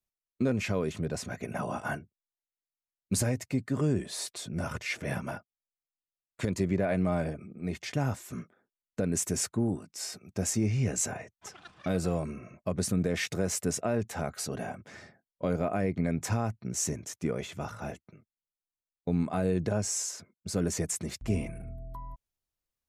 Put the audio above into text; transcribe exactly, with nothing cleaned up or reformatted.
Dann schaue ich mir das mal genauer an. Seid gegrüßt, Nachtschwärmer. Könnt ihr wieder einmal nicht schlafen, dann ist es gut, dass ihr hier seid. Also, ob es nun der Stress des Alltags oder eure eigenen Taten sind, die euch wach halten. Um all das soll es jetzt nicht gehen.